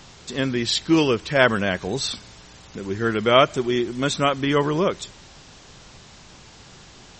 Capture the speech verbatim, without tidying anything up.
in the School of Tabernacles that we heard about that we must not be overlooked.